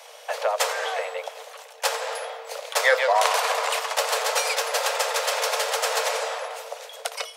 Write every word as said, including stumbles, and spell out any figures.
Stop understanding. Yes, boss.